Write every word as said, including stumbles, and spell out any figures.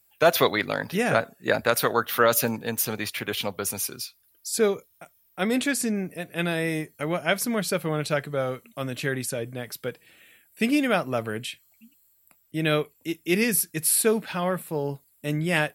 That's what we learned. Yeah. That, yeah. That's what worked for us in, in some of these traditional businesses. So I'm interested in, and, and I, I, w- I have some more stuff I want to talk about on the charity side next, but thinking about leverage, you know, it, it is, it's so powerful, and yet